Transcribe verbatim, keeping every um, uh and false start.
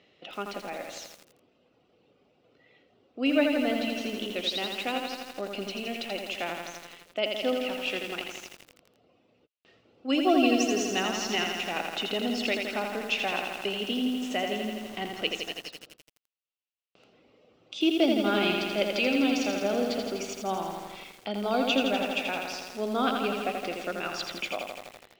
hantavirus. We recommend using either snap traps or container-type traps that kill captured mice. We will use this mouse snap trap to demonstrate proper trap baiting, setting, and placement. Keep in mind that deer mice are relatively small, and larger rat traps will not be effective for mouse control.